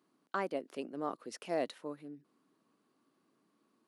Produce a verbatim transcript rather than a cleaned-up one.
I don't think the Marquis cared for him.